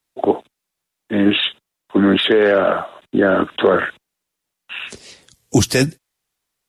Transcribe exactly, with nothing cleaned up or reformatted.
es comencé a, ya a actuar. ¿Usted